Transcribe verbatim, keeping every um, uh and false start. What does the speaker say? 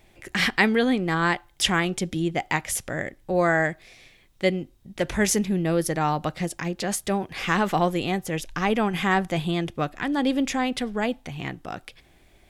I'm really not trying to be the expert or the the person who knows it all, because I just don't have all the answers. I don't have the handbook. I'm not even trying to write the handbook.